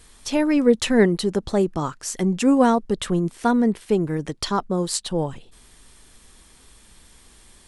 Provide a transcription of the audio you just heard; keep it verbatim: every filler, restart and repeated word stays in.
Terry returned to the playbox and drew out between thumb and finger the topmost toy.